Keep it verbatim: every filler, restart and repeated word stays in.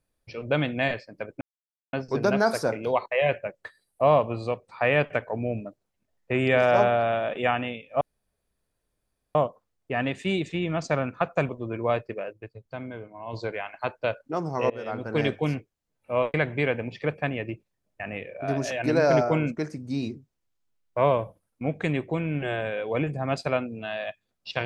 مش قدام الناس، انت بتنزل قدام نفسك اللي نفسك. هو حياتك. اه بالظبط، حياتك عموما هي بالظبط. يعني اه يعني في في مثلا حتى البنت دلوقتي بقت بتهتم بمناظر، يعني حتى يا نهار ابيض آه، على ممكن البنات. يكون اه مشكلة كبيرة، دي مشكلة تانية دي. يعني دي آه، يعني مشكله، ممكن يكون مشكله الجيل. اه ممكن يكون آه، والدها مثلا آه،